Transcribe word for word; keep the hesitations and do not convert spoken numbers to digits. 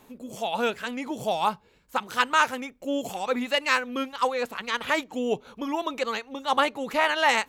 กูขอเถอะครั้งนี้กูขอสำคัญมากครั้งนี้กูขอไปพรีเซนต์งานมึงเอาเอกสารงานให้กูมึงรู้ว่ามึงเก็บตรงไหนมึงเอามาให้กูแค่นั้นแหละ